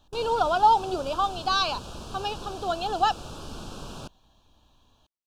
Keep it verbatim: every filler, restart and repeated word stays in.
ไม่รู้หรอว่าโลกมันอยู่ในห้องนี้ได้อะทำไมทำตัวอย่างนี้หรือว่า